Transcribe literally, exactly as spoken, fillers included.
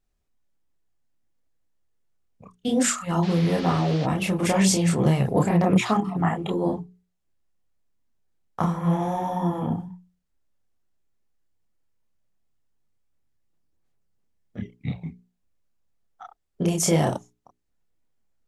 金属摇滚乐嘛，我完全不知道是金属类，我感觉他们唱的还蛮多。哦，理解了。